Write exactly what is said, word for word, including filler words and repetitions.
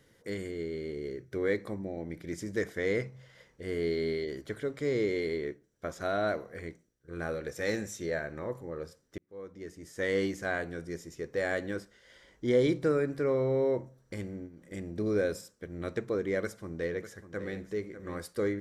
eh, tuve como mi crisis de fe. Eh, yo creo que pasada eh, la adolescencia, ¿no? Como los tipo dieciséis años, diecisiete años. Y ahí todo entró en, en dudas, pero no te podría responder exactamente, no estoy